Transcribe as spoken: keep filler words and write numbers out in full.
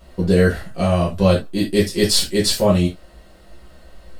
there, uh, but it, it, it's it's funny.